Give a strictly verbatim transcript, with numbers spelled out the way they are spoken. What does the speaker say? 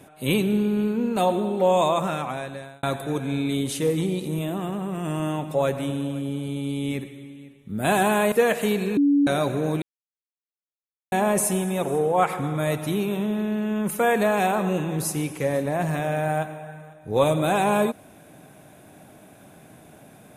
إن الله على كل شيء قدير ما يفتح الله للناس من رحمة فلا ممسك لها وما